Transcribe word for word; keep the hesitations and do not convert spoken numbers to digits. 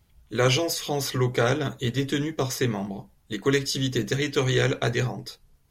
L'Agence France locale est détenue par ses membres, les collectivités territoriales adhérentes.